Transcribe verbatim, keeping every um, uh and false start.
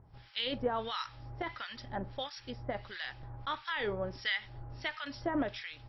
A. Diawa, second and first is secular. After Irunse, second cemetery.